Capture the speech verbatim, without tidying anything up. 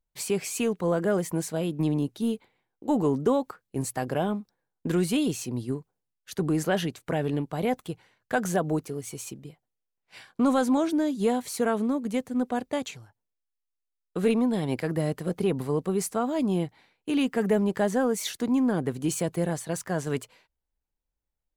Всех сил полагалась на свои дневники, Google Док, Instagram, друзей и семью, чтобы изложить в правильном порядке, как заботилась о себе. Но, возможно, я все равно где-то напортачила. Временами, когда этого требовало повествование, или когда мне казалось, что не надо в десятый раз рассказывать,